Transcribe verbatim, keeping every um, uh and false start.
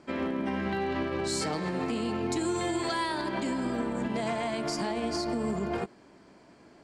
Something to outdo next high school.